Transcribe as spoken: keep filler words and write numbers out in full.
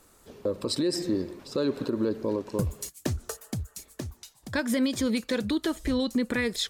Впоследствии стали употреблять молоко. Как заметил Виктор Дутов, пилотный проект